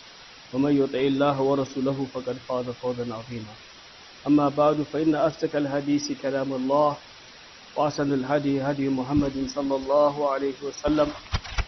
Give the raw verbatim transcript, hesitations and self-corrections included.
ومن يطع الله ورسوله فقد فاز فوزا عظيما. أما بعد فإن أصدق الحديث كلام الله وأحسن الهدي هدي محمد صلى الله عليه وسلم